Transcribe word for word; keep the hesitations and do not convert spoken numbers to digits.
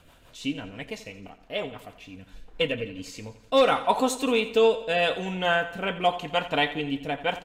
faccina, non è che sembra, è una faccina ed è bellissimo. Ora ho costruito eh, un tre blocchi per tre, quindi tre per